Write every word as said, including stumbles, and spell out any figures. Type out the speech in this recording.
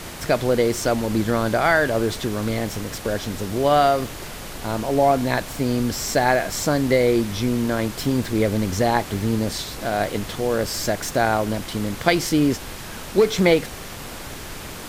This couple of days, some will be drawn to art, others to romance and expressions of love. Um, along that theme, Saturday, Sunday, June nineteenth, we have an exact Venus uh, in Taurus, sextile Neptune in Pisces, which makes